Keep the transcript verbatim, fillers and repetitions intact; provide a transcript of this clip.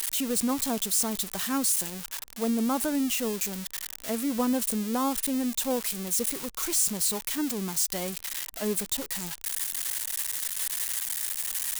She was not out of sight of the house, though, when the mother and children, every one of them laughing and talking as if it were Christmas or Candlemas Day, overtook her.